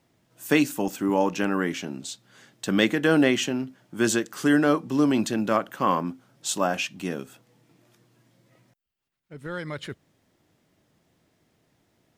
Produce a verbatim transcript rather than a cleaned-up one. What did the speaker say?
faithful through all generations. To make a donation, visit clearnote bloomington dot com slash give. I very much